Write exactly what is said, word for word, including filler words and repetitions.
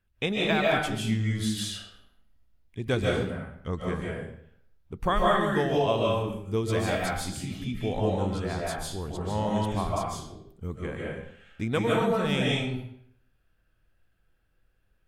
Any, Any app, app that you use, it doesn't matter. Okay. okay. The primary, primary goal of those apps is to keep people on those apps for as long as possible. Okay. okay. The number, the number one thing